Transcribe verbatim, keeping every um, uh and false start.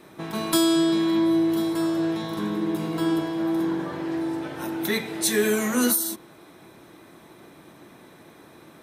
Picture us